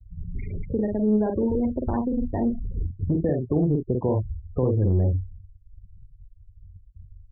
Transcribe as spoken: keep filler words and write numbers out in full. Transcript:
Kyllä se minulla tuli, että pääsin tänne. Miten tunsitteko toisenne?